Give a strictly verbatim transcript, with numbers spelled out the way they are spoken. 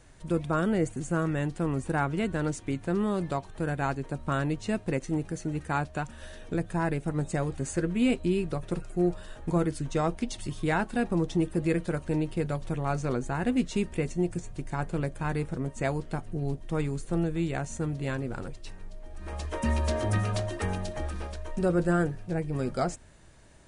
Do dvanaest za mentalno zdravlje danas pitamo doktora Radeta Panića, predsjednika Sindikata lekara i farmaceuta Srbije, i doktorku Goricu Đokić, psihijatra, pomoćnika direktora klinike dr Laza Lazarević i predsjednika Sindikata lekara i farmaceuta u toj ustanovi. Ja sam Dijana Ivanović. Dobar dan, dragi moji gosti.